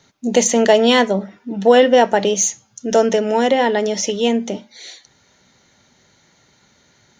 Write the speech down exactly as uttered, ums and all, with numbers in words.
Desengañado, vuelve a París, donde muere al año siguiente.